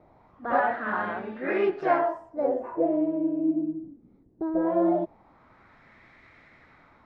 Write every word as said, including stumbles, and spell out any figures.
but hungry just the same. But